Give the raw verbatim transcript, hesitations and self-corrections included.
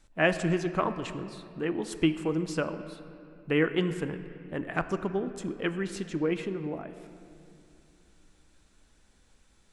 As to his accomplishments, they will speak for themselves. They are infinite and applicable to every situation of life.